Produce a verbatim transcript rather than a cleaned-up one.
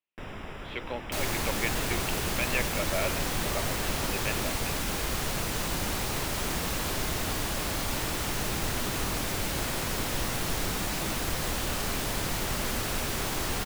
Ce canton était organisé autour de Magnac-Laval, dans l'arrondissement des Belles-Lattes.